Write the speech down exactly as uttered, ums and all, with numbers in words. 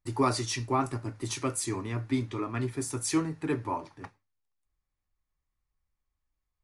Di quasi cinquanta partecipazioni ha vinto la manifestazione tre volte.